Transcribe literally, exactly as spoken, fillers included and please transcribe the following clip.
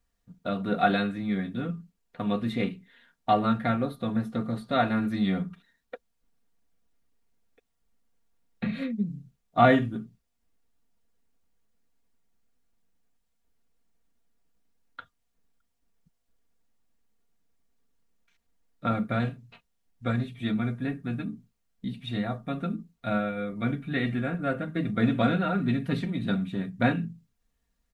Adı Alanzinho'ydu. Tam adı şey. Alan Carlos Domestos Costa Alanzinho. Aydı. Ee, Ben ben hiçbir şey manipüle etmedim. Hiçbir şey yapmadım. Ee, manipüle edilen zaten beni. Beni bana ne abi? Benim taşımayacağım bir şey. Ben